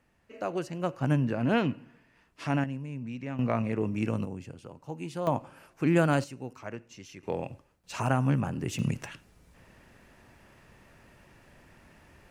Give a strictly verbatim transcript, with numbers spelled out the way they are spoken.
다고 생각하는 자는 하나님이 미디안 강해로 밀어놓으셔서 거기서 훈련하시고 가르치시고 사람을 만드십니다.